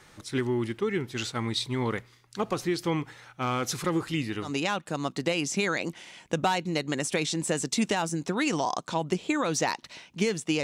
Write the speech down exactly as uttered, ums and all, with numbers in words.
целевую аудиторию, те же самые сеньоры, а посредством а, цифровых лидеров. On the outcome of today's hearing, the Biden administration says a two thousand three law called the HEROES Act gives the